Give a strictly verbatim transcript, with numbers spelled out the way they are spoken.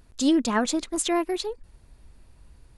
Do you doubt it, Mister Egerton?